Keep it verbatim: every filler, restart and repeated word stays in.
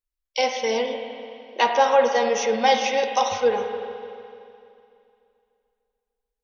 F L. La parole est à Monsieur Mathieu Orphelin.